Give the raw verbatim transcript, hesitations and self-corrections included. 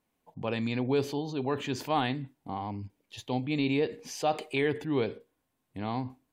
But I mean, it whistles. It works just fine. Um, just don't be an idiot. Suck air through it, you know?